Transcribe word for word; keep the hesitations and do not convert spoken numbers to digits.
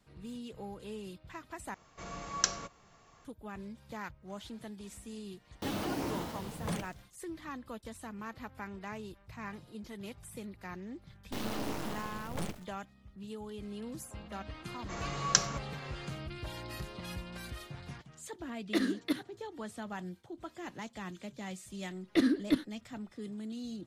วี โอ เอ ภาคภาษาทุกวันจากวอชิงตันดีซีและครอบครัวของสหรัฐซึ่งท่านก็จะสามารถรับฟังได้ทางอินเทอร์เน็ตเช่นกันที่ ลาว ดอท วี โอ เอ นิวส์ ดอท คอม สบายดี ข้าพเจ้าบัวสวรรค์ผู้ประกาศรายการกระจายเสียง และในค่ำคืนมื้อนี้